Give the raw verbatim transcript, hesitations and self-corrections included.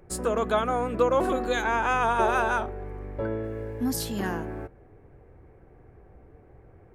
ストロガノンドロフがもしや